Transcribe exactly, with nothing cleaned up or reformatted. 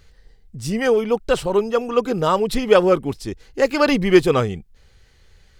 জিমে ওই লোকটা সরঞ্জামগুলোকে না মুছেই ব্যবহার করছে। একেবারেই বিবেচনাহীন।